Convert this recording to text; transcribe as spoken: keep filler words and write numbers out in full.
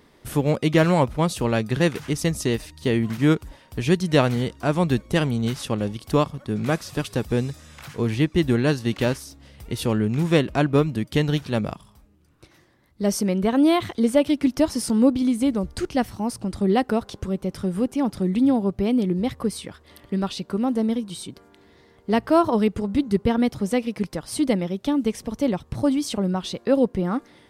Nous ferons également un point sur la grève S N C F qui a eu lieu jeudi dernier avant de terminer sur la victoire de Max Verstappen au G P de Las Vegas et sur le nouvel album de Kendrick Lamar. La semaine dernière, les agriculteurs se sont mobilisés dans toute la France contre l'accord qui pourrait être voté entre l'Union européenne et le Mercosur, le marché commun d'Amérique du Sud. L'accord aurait pour but de permettre aux agriculteurs sud-américains d'exporter leurs produits sur le marché européen